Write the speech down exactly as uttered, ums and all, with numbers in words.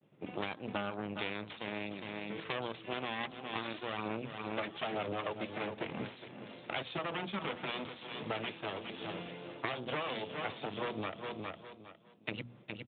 Latin ballroom dancing, and Carlos went off on his own, like China World Things. I shot a bunch of reference by myself. I'll draw a roadmap. Thank you. Thank you.